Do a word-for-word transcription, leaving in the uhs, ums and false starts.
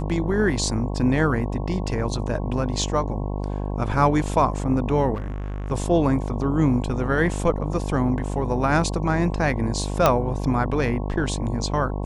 be wearisome to narrate the details of that bloody struggle, of how we fought from the doorway, the full length of the room, to the very foot of the throne before the last of my antagonists fell with my blade piercing his heart.